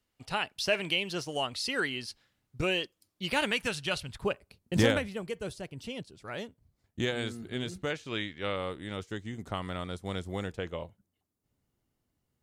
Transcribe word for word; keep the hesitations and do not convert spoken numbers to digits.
time. Seven games is a long series, but you got to make those adjustments quick. And yeah. sometimes you don't get those second chances, right? Yeah, and, mm-hmm. and especially, uh, you know, Strick, you can comment on this, when it's winner take all.